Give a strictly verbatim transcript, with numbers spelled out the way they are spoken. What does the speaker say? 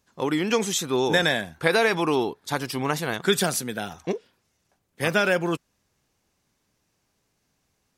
우리 윤정수 씨도 네네. 배달 앱으로 자주 주문하시나요? 그렇지 않습니다. 어? 배달 앱으로